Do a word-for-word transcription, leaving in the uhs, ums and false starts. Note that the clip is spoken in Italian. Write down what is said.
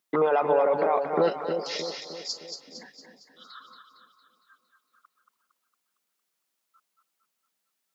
il mio lavoro, però non...